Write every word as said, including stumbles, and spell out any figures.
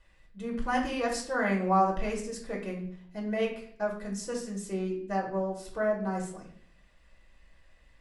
Do plenty of stirring while the paste is cooking and make of consistency that will spread nicely.